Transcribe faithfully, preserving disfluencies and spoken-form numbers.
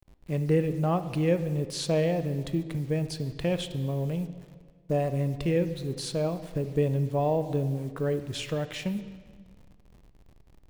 And did it not give in its sad and too convincing testimony that Antibes itself had been involved in the great destruction?